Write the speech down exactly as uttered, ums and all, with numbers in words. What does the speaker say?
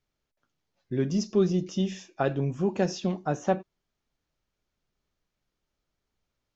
Le dispositif a donc vocation à s'appliquer